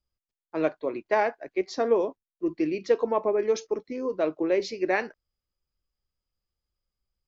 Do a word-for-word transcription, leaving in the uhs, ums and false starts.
En l'actualitat, aquest saló l'utilitza com a pavelló esportiu del Col·legi Gran